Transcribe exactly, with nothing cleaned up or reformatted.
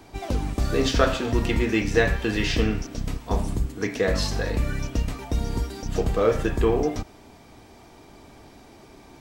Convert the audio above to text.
The instructions will give you the exact position of the gas stay for both the door